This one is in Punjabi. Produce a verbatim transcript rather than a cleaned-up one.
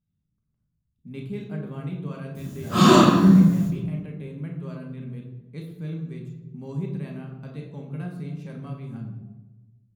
ਨਿਖਿਲ ਅਡਵਾਨੀ ਦੁਆਰਾ ਨਿਰਦੇਸ਼ਿਤ ਅਤੇ ਐੱਮੀ ਐਂਟਰਟੇਨਮੈਂਟ ਦੁਆਰਾ ਨਿਰਮਿਤ ਇਸ ਫ਼ਿਲਮ ਵਿੱਚ ਮੋਹਿਤ ਰੈਨਾ ਅਤੇ ਕੋਂਕਣਾ ਸੇਨ ਸ਼ਰਮਾ ਵੀ ਹਨ।